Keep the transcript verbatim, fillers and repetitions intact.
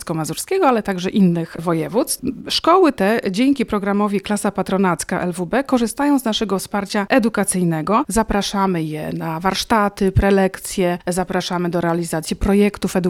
Mazurskiego, ale także innych województw. Szkoły te dzięki programowi Klasa Patronacka L W B korzystają z naszego wsparcia edukacyjnego. Zapraszamy je na warsztaty, prelekcje, zapraszamy do realizacji projektów edukacyjnych.